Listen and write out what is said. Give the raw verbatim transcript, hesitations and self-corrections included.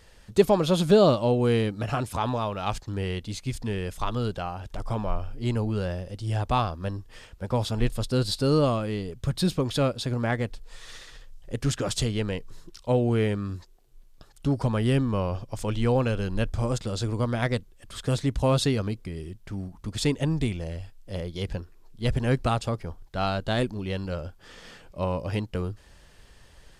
Det får man så serveret, og øh, man har en fremragende aften med de skiftende fremmede, der, der kommer ind og ud af, af de her barer. Man, man går sådan lidt fra sted til sted, og øh, på et tidspunkt, så, så kan du mærke, at, at du skal også tage hjem af. Og øh, du kommer hjem og, og får lige overnattet en nat på Oslo, og så kan du godt mærke, at, at du skal også lige prøve at se, om ikke øh, du, du kan se en anden del af, af Japan. Japan er jo ikke bare Tokyo. Der, der er alt muligt andet at, at, at hente derude.